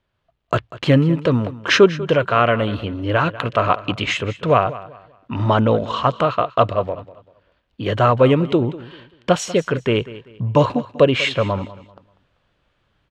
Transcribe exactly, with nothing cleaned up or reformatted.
अत्यन्तं क्षुद्रकारणैः निराकृतः इति श्रुत्वा मनोहतः अभवम्। यदा वयं तु तस्य कृते बहु परिश्रमम्